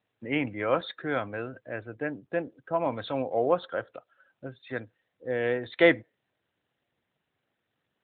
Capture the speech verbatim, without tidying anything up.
egentlig også kører med. Altså, den, den kommer med sådan nogle overskrifter. Og så siger den, øh, skab